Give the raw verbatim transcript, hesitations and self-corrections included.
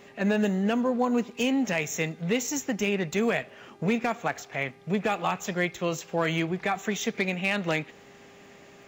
And then the number one within Dyson, this is the day to do it. We've got FlexPay. We've got lots of great tools for you. We've got free shipping and handling.